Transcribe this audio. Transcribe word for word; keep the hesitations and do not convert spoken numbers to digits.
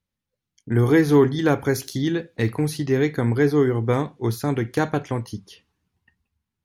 Le réseau Lilla Presqu'île est considéré comme réseau urbain au sein de Cap Atlantique.